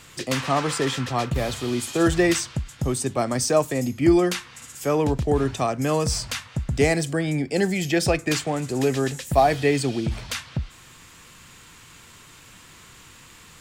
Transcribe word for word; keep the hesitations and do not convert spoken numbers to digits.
and Conversation podcast released Thursdays, hosted by myself, Andy Bueller, fellow reporter Todd Millis. Dan is bringing you interviews just like this one, delivered five days a week.